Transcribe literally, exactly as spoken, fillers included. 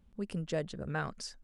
We can judge of amounts.